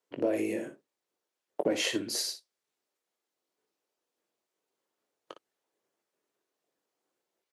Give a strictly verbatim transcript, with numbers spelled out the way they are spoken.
by uh, questions.